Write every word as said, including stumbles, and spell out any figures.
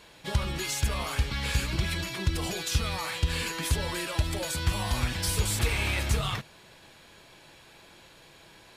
One restart, we can reboot the whole chart before it all falls apart. So stand up.